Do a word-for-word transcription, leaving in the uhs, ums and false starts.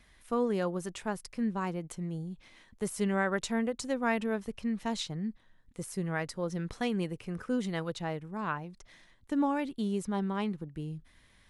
Folio was a trust confided to me. The sooner I returned it to the writer of the confession, the sooner I told him plainly the conclusion at which I had arrived, the more at ease my mind would be.